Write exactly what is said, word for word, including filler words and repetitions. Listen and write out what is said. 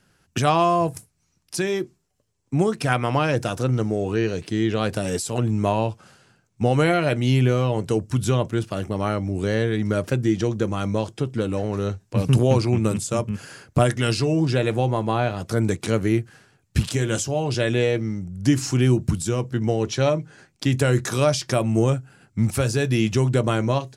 genre, tu sais, moi, quand ma mère est en train de mourir, OK, genre, elle était sur le lit de mort, mon meilleur ami, là, on était au Poudja en plus pendant que ma mère mourait. Là, il m'a fait des jokes de ma mort tout le long, là, pendant trois jours non-stop. Pendant que le jour, j'allais voir ma mère en train de crever, puis que le soir, j'allais me défouler au Poudja, puis mon chum, qui est un croche comme moi, me faisait des jokes de ma morte.